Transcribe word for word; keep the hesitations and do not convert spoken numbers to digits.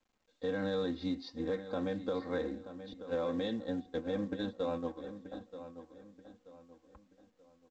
eren elegits directament pel rei, generalment entre membres de la noblesa.